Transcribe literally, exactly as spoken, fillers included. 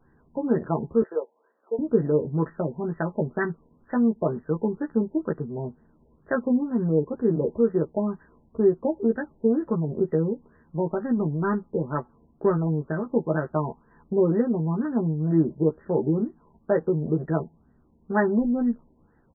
có nguyện vọng thôi việc chiếm tỷ lệ một phẩy hai mươi sáu phần trăm trong tổng số công chức viên chức của tỉnh này. Trong khi những ngành nghề có tỷ lệ thôi việc cao thì các y bác sĩ của ngành y tế và giáo viên mầm non tiểu học của ngành giáo dục và đào tạo nổi lên là nhóm ngành nghỉ việc phổ biến tại tỉnh Bình Thuận. Ngoài nguyên nhân